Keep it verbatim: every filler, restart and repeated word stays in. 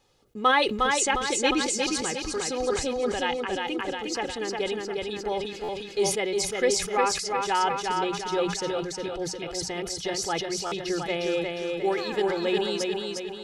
My my perception, maybe this is my personal opinion, but I, I think the perception I'm getting from people is that it's Chris Rock's job to make jokes at other people's expense, just like Ricky Gervais or even the ladies.